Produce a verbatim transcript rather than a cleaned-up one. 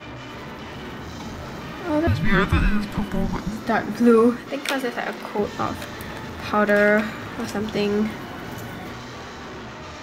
Oh, that's beautiful. This purple one. Dark blue. I think because it's like a coat of powder or something.